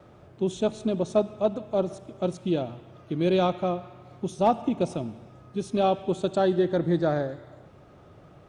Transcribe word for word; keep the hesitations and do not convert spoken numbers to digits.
तो उस शख्स ने बस अदब अर्ज, अर्ज किया कि मेरे आका, उस ज़ात की कसम जिसने आपको सच्चाई देकर भेजा है,